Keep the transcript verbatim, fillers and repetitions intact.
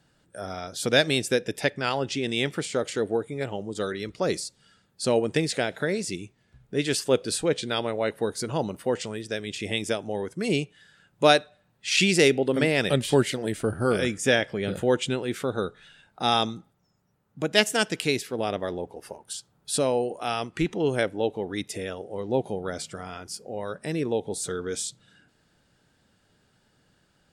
Uh, so that means that the technology and the infrastructure of working at home was already in place. So when things got crazy, they just flipped a switch, and now my wife works at home. Unfortunately, that means she hangs out more with me, but she's able to manage. Unfortunately for her. Exactly. Yeah. Unfortunately for her. Um, but that's not the case for a lot of our local folks. So um, people who have local retail or local restaurants or any local service,